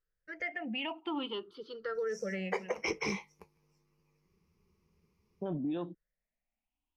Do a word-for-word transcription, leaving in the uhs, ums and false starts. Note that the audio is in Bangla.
আমি তো একদম বিরক্ত হয়ে যাচ্ছে চিন্তা করে করে এগুলো। বিরক্ত